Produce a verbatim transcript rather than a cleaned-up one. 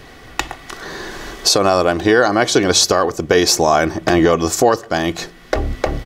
So now that I'm here, I'm actually going to start with the bass line and go to the fourth bank